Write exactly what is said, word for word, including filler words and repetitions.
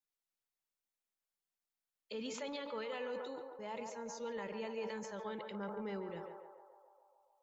Erizainak ohera lotu behar izan zuen larrialdietan zegoen emakume hura.